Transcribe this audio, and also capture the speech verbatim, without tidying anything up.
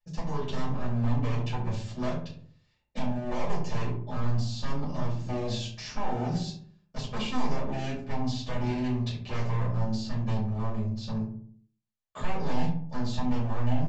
take a little time on Monday to reflect and meditate on some of these truths, especially that we've been studying together on Sunday mornings. And currently on Sunday morning,